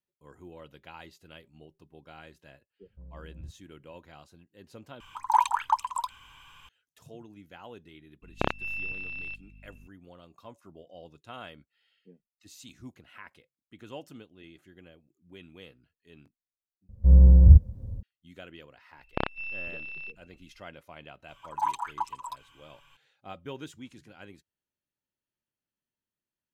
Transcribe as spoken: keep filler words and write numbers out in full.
or who are the guys tonight, multiple guys that are in the pseudo doghouse. And, and sometimes totally validated it, but it's just the feeling of making everyone uncomfortable all the time yeah. to see who can hack it. Because ultimately, if you're going to win-win, in you got to be able to hack it. And I think he's trying to find out that part of the equation as well. Uh, Bill, this week is going to, I think,